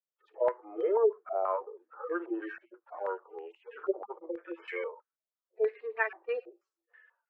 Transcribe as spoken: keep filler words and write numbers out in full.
talk more about her leadership power goals, just go welcome back to the show. Here's congratulations.